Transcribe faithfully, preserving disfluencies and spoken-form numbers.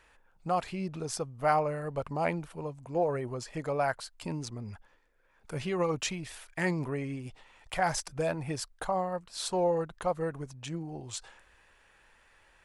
Not heedless of valor, but mindful of glory, was Higelac's kinsman. The hero chief, angry, cast then his carved sword covered with jewels,